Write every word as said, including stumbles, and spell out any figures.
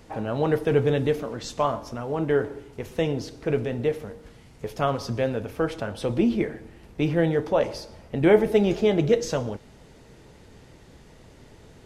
And I wonder if there would have been a different response. And I wonder if things could have been different if Thomas had been there the first time. So be here. Be here in your place. And do everything you can to get someone.